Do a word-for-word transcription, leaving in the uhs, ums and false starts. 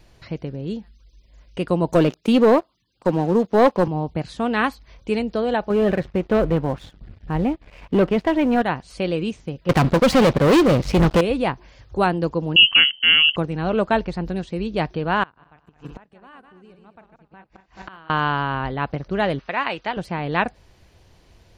L G T B I, que como colectivo, como grupo, como personas, tienen todo el apoyo del respeto de Vox, ¿vale? Lo que a esta señora se le dice, que tampoco se le prohíbe, sino que ella, cuando comunica al coordinador local, que es Antonio Sevilla, que va a participar, que va a acudir, no a participar, a la apertura del F R A y tal, o sea, el arte